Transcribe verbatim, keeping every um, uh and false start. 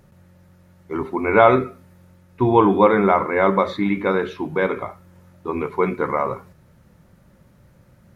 El funeral tuvo lugar en la Real Basílica de Superga, donde fue enterrada.